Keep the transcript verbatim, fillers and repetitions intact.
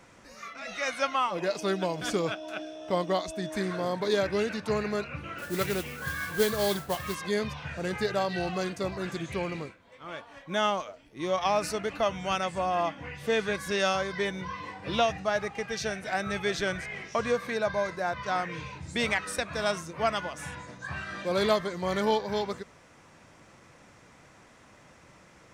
I get my mom, so congrats to the team, man. But yeah, going into the tournament, we're looking to win all the practice games and then take that momentum into the tournament. All right. Now, you also become one of our favorites here. You've been loved by the Kittitians and Nevisians. How do you feel about that, um, being accepted as one of us? Well, I love it, man. I hope, hope I can